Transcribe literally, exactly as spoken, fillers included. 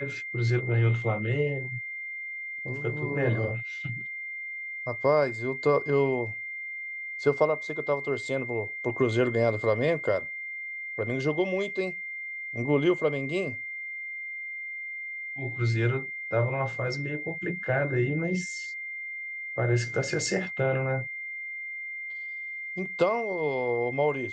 O Cruzeiro ganhou do Flamengo, então fica tudo melhor. Ô, rapaz, eu tô, eu, se eu falar pra você que eu tava torcendo pro, pro Cruzeiro ganhar do Flamengo, cara, o Flamengo jogou muito, hein? Engoliu o Flamenguinho. O Cruzeiro estava numa fase meio complicada aí, mas parece que está se acertando, né? Então, ô, Maurício.